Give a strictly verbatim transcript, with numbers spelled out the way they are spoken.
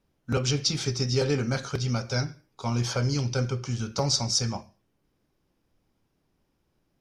L'objectif était d'y aller le mercredi matin, quand les familles ont un peu plus de temps censément.